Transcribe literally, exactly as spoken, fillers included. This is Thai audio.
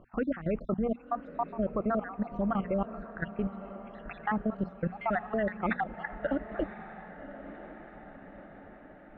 เขาอยากให้คนที่ชอบชอบคนน่ารักเนี่ยเขามาด้วยการที่น่าจะติดเป็นน่ารักเลยเขา